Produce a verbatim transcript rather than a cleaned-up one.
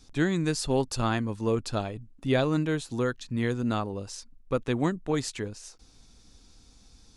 During this whole time of low tide, the islanders lurked near the Nautilus, but they weren't boisterous.